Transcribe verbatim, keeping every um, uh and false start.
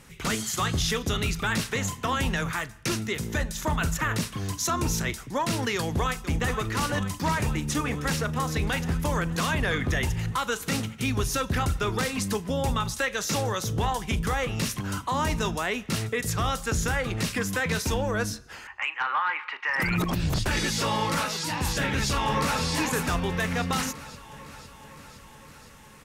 Plates like shields on his back, this dino had good defence from attack. Some say, wrongly or rightly, they were coloured brightly to impress a passing mate for a dino date. Others think he was soak up the rays to warm up Stegosaurus while he grazed. Either way, it's hard to say, cause Stegosaurus ain't alive today. Stegosaurus, Stegosaurus, he's a double-decker bus.